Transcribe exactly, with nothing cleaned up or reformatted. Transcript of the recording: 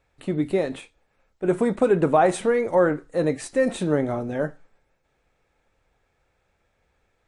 cubic inch. But if we put a device ring or an extension ring on there,